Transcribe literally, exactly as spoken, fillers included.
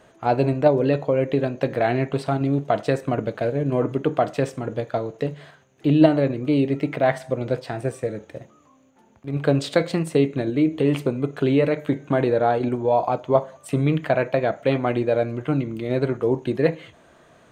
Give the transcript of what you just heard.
ಆದ್ದರಿಂದ ಒಳ್ಳೆ ಕ್ವಾಲಿಟಿ ಇರೋಂಥ ಗ್ರಾನೈಟು ಸಹ ನೀವು ಪರ್ಚೇಸ್ ಮಾಡಬೇಕಾದ್ರೆ ನೋಡಿಬಿಟ್ಟು ಪರ್ಚೇಸ್ ಮಾಡಬೇಕಾಗುತ್ತೆ. ಇಲ್ಲಾಂದರೆ ನಿಮಗೆ ಈ ರೀತಿ ಕ್ರ್ಯಾಕ್ಸ್ ಬರುವಂಥ ಚಾನ್ಸಸ್ ಇರುತ್ತೆ. ನಿಮ್ಮ ಕನ್ಸ್ಟ್ರಕ್ಷನ್ ಸೈಟ್ನಲ್ಲಿ ಟೈಲ್ಸ್ ಬಂದುಬಿಟ್ಟು ಕ್ಲಿಯರಾಗಿ ಫಿಟ್ ಮಾಡಿದಾರಾ ಇಲ್ವಾ ಅಥವಾ ಸಿಮೆಂಟ್ ಕರೆಕ್ಟಾಗಿ ಅಪ್ಲೈ ಮಾಡಿದಾರಾ ಅಂದ್ಬಿಟ್ಟು ನಿಮ್ಗೆ ಏನಾದರೂ ಡೌಟ್ ಇದ್ದರೆ